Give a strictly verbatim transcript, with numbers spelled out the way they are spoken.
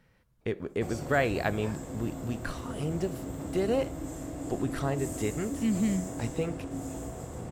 it it was great. I mean, we, we kind of did it, but we kind of didn't. Mm-hmm. I think